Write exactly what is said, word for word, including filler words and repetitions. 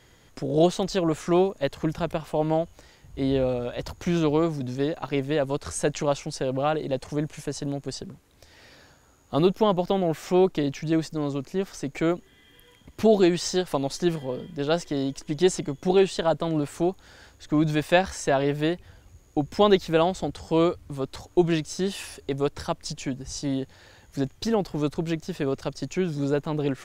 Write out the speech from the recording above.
Pour ressentir le flow, être ultra performant et euh, être plus heureux, vous devez arriver à votre saturation cérébrale et la trouver le plus facilement possible. Un autre point important dans le flow, qui est étudié aussi dans un autre livre, c'est que pour réussir, enfin dans ce livre déjà ce qui est expliqué, c'est que pour réussir à atteindre le flow, ce que vous devez faire, c'est arriver au point d'équivalence entre votre objectif et votre aptitude. Si vous êtes pile entre votre objectif et votre aptitude, vous atteindrez le flow.